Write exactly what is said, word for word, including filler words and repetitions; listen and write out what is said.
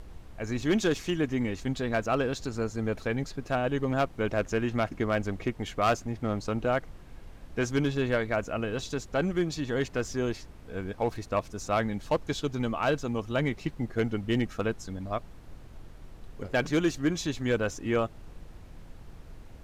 Also ich wünsche euch viele Dinge. Ich wünsche euch als allererstes, dass ihr mehr Trainingsbeteiligung habt, weil tatsächlich macht gemeinsam Kicken Spaß, nicht nur am Sonntag. Das wünsche ich euch als allererstes. Dann wünsche ich euch, dass ihr euch, äh, hoffe ich darf das sagen, in fortgeschrittenem Alter noch lange kicken könnt und wenig Verletzungen habt. Und natürlich wünsche ich mir, dass ihr